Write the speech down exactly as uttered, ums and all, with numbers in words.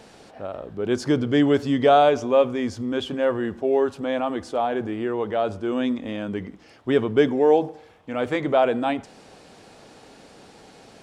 Uh, but it's good to be with you guys. Love these missionary reports. Man, I'm excited to hear what God's doing. And the, we have a big world. You know, I think about it, nineteen